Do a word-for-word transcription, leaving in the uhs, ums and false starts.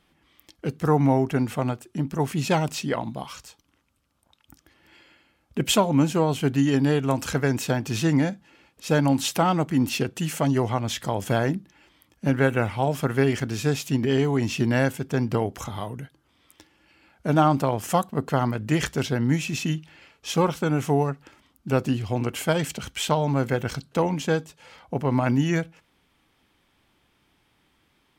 het promoten van het improvisatieambacht. De psalmen, zoals we die in Nederland gewend zijn te zingen, zijn ontstaan op initiatief van Johannes Calvijn en werden halverwege de zestiende eeuw in Genève ten doop gehouden. Een aantal vakbekwame dichters en muzici zorgden ervoor dat die honderdvijftig psalmen werden getoonzet op een manier